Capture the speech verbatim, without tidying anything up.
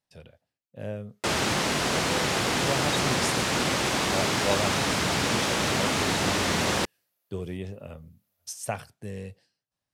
تره دوره سخت